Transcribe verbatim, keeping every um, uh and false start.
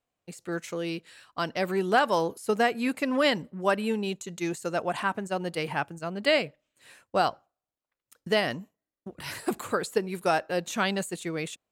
spiritually on every level so that you can win. What do you need to do so that what happens on the day happens on the day? Well, then, of course, then you've got a China situation.